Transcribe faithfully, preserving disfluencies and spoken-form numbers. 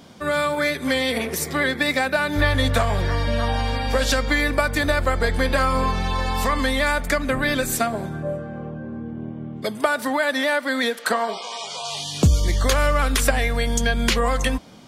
Run with me, spirit bigger than any town. Pressure build, but you never break me down. From me heart come the realest sound. But bad for where the heavyweight come. Me go around side wing and broken.